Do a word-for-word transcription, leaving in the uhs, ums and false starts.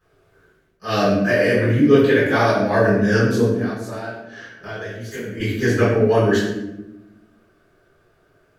Um, a and when you look at a guy like Marvin Mims on the outside, uh, that he's gonna be his number one rec